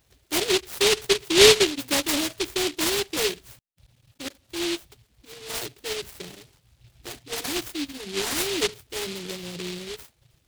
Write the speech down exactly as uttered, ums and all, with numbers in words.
And it's so confusing because I have to say backwards. But please, you might think so. But when I see you lie, it's done the way it is.